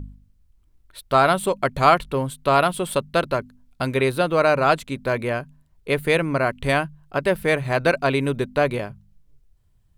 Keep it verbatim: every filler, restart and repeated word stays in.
ਸਤਾਰਾਂ ਸੌ ਅਠਾਹਠ ਤੋਂ ਸਤਾਰਾਂ ਸੌ ਸੱਤਰ ਤੱਕ ਅੰਗਰੇਜ਼ਾਂ ਦੁਆਰਾ ਰਾਜ ਕੀਤਾ ਗਿਆ, ਇਹ ਫਿਰ ਮਰਾਠਿਆਂ ਅਤੇ ਫਿਰ ਹੈਦਰ ਅਲੀ ਨੂੰ ਦਿੱਤਾ ਗਿਆ।